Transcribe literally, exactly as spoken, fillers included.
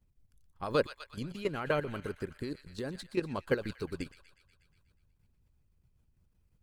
அவர் இந்திய நாடாளுமன்றத்திற்கு ஜஞ்கிர் மக்களவைத் தொகுதி